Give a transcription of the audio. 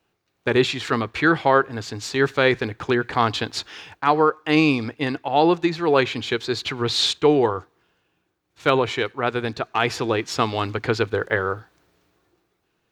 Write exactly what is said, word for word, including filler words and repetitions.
that issues from a pure heart and a sincere faith and a clear conscience. Our aim in all of these relationships is to restore fellowship rather than to isolate someone because of their error.